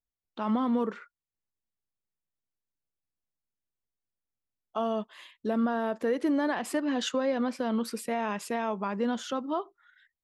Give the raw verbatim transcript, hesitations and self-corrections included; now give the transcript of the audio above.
طعمها مر. اه، لما ابتديت ان انا اسيبها شوية مثلا نص ساعة ساعة وبعدين اشربها،